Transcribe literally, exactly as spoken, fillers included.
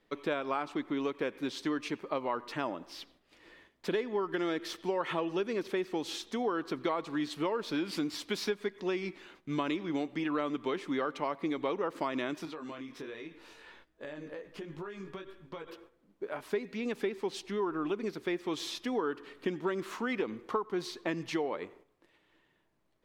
Looked at last week, we looked at the stewardship of our talents. Today, we're going to explore how living as faithful stewards of God's resources, and specifically money, we won't beat around the bush, we are talking about our finances, our money today, and can bring, but but a faith, being a faithful steward or living as a faithful steward can bring freedom, purpose, and joy.